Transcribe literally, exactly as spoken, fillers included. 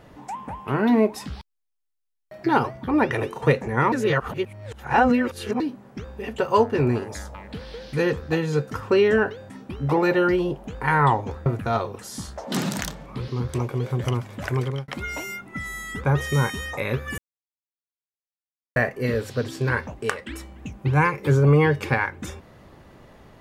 Alright. No, I'm not gonna quit now. We have to open these. There, there's a clear, glittery owl of those. Come on, come on, come on, come on, come on, come on. That's not it. That is, but it's not it. That is a meerkat.